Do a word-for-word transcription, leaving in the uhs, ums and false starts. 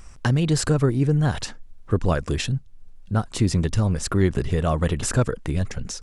"I may discover even that," replied Lucian, not choosing to tell Miss Greaves that he had already discovered the entrance.